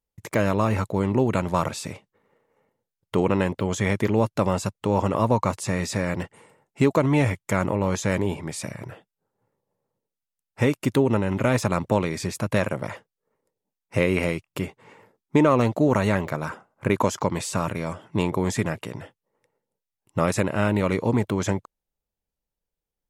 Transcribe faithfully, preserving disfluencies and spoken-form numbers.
pitkä ja laiha kuin luudan varsi. Tuunanen tunsi heti luottavansa tuohon avokatseiseen, hiukan miehekkään oloiseen ihmiseen. Heikki Tuunanen Räisälän poliisista, terve. Hei Heikki, minä olen Kuura Jänkälä, rikoskomissaario, niin kuin sinäkin. Naisen ääni oli omituisen